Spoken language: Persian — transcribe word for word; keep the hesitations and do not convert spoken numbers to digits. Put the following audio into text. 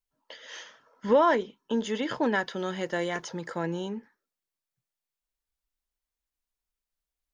وای اینجوری خونتون رو هدایت میکنین؟